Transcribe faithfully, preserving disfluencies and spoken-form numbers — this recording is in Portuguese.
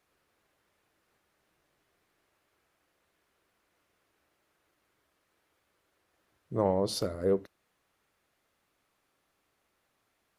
Nossa, eu